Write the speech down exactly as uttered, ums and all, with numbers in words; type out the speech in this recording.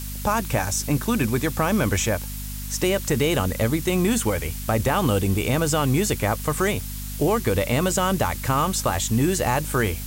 Podcasts included with your Prime membership. Stay up to date on everything newsworthy by downloading the Amazon Music app for free or go to amazon dot com slash news ad free.